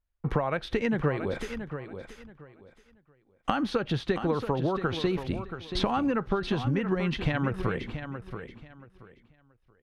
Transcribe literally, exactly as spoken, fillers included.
products to integrate with. I'm such a stickler for worker safety, so I'm going to purchase mid-range camera three.